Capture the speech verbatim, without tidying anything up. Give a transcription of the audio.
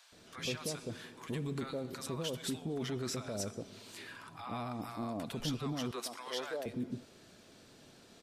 прощаться, вроде бы как казалось, что их слово уже касается. А, а потом, когда уже нас провожает,